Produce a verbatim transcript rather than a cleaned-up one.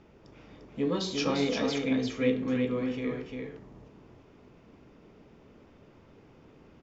You must you try must ice cream bread when you are here. here.